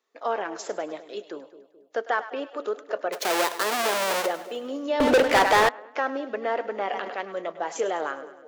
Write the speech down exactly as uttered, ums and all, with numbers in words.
orang sebanyak itu. Tetapi putut kepercayaan yang mendampinginya berkata, kami benar-benar akan menebasi lelang.